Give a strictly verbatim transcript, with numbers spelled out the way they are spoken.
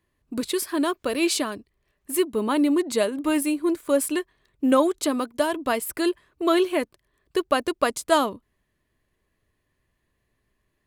بہٕ چھس ہنا پریشان ز بہٕ ما نمہٕ جلد بٲزی ہنٛد فٲصلہٕ نوٚو چمکدار بایسیکل مٔلۍ ہیتھ تہٕ پتہٕ پچھتاوٕ۔